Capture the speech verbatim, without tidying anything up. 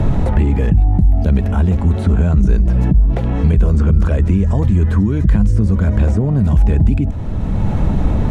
pegeln, damit alle gut zu hören sind. Mit unserem drei D Audio Tool kannst du sogar Personen auf der digitalen